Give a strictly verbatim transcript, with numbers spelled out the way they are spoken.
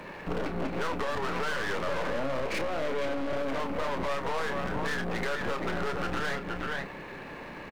Your guard was there, you know. Yeah, that's right. And, uh, some fellas, my boys, you got something good to drink, to drink.